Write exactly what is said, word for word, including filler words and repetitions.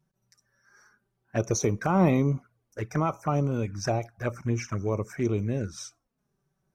At the same time, they cannot find an exact definition of what a feeling is.